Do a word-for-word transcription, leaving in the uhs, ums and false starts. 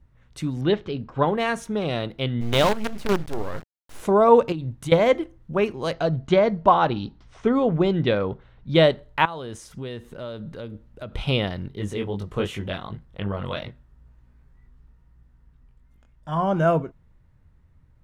to lift a grown-ass man and nail him to a door, throw a dead, wait, like a dead body through a window, yet Alice with a, a, a pan is able to push her down and run away. Oh, no, but